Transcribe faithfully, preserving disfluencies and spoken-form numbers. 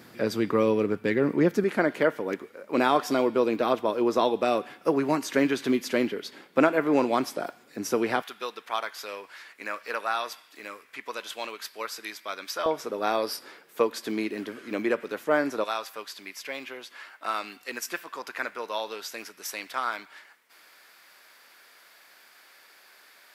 as we grow a little bit bigger. We have to be kind of careful. Like when Alex and I were building Dodgeball, it was all about, oh, we want strangers to meet strangers. But not everyone wants that. And so we have to build the product so, you know, it allows, you know, people that just want to explore cities by themselves. It allows folks to meet, and you know, meet up with their friends. It allows folks to meet strangers. Um, and it's difficult to kind of build all those things at the same time.